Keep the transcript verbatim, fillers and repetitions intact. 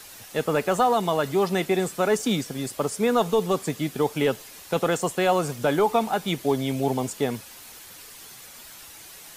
Это доказало молодежное первенство России среди спортсменов до двадцати трёх лет, которое состоялось в далеком от Японии Мурманске.